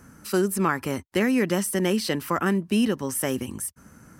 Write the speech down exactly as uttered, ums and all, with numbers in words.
Foods Market. They're your destination for unbeatable savings.